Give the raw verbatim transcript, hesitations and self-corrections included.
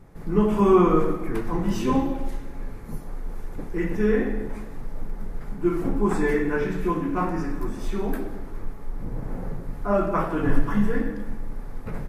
Notre ambition était de proposer la gestion du parc des expositions à un partenaire privé